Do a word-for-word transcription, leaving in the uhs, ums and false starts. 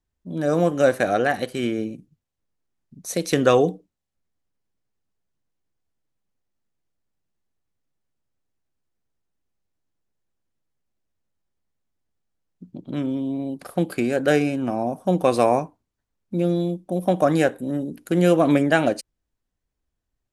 Nếu một người phải ở lại thì sẽ chiến đấu. Ừm, không khí ở đây nó không có gió nhưng cũng không có nhiệt, ừm, cứ như bọn mình đang ở